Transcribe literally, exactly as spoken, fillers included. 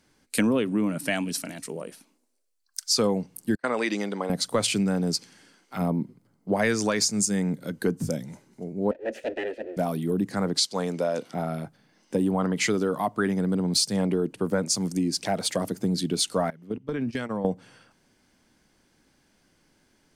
can really ruin a family's financial life. So you're kind of leading into my next question then is, um, why is licensing a good thing? What's the benefit and value? You already kind of explained that uh, that you want to make sure that they're operating at a minimum standard to prevent some of these catastrophic things you described. But but in general,